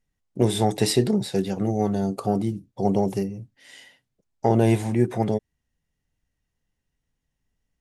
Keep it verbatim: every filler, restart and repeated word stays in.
Nos antécédents, c'est-à-dire nous, on a grandi pendant des, on a évolué pendant